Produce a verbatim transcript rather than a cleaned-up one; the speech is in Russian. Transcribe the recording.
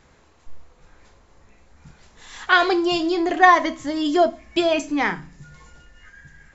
а мне не нравится ее песня